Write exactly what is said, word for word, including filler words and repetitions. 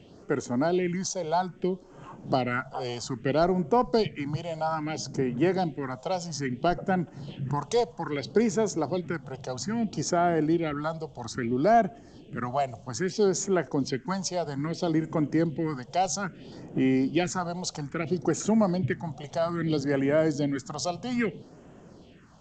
personal le hice el alto para eh, superar un tope y miren nada más que llegan por atrás y se impactan. ¿Por qué? Por las prisas, la falta de precaución, quizá el ir hablando por celular, pero bueno, pues eso es la consecuencia de no salir con tiempo de casa y ya sabemos que el tráfico es sumamente complicado en las vialidades de nuestro Saltillo.